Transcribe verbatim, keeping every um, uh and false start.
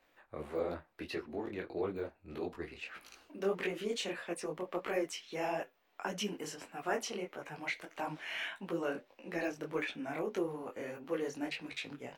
в Петербурге. Ольга, добрый вечер. Добрый вечер. Хотела бы поправить, я один из основателей, потому что там было гораздо больше народу, более значимых, чем я.